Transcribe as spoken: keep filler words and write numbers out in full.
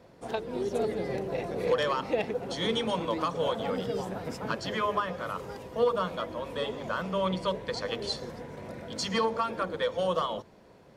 これはじゅうにもんの火砲によりはちびょうまえから砲弾が飛んでいく弾道に沿って射撃しいちびょう間隔で砲弾を